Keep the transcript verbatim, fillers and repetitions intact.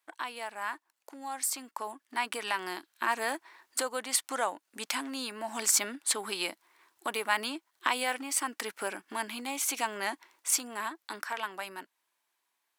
आय्यारआ कुंवर सिंहखौ नागिरलाङो आरो जगदीसपुराव बिथांनि महलसिम सौहैयो, अदेबानि आय्यारनि सान्थ्रिफोर मोनहैनाय सिगांनो सिंहआ ओंखारलांबायमोन।